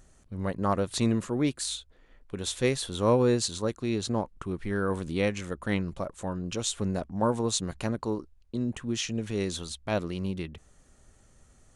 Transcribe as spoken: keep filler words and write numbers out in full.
We might not have seen him for weeks, but his face was always as likely as not to appear over the edge of a crane platform just when that marvelous mechanical intuition of his was badly needed.